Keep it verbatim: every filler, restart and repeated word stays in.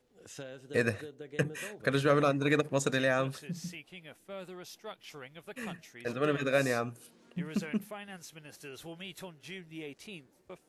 ايه ده؟ ما كانوش بيعملوا عندنا كده في مصر ليه يا عم؟ زمان بقيت غني يا عم. Eurozone finance ministers will meet on June the eighteenth for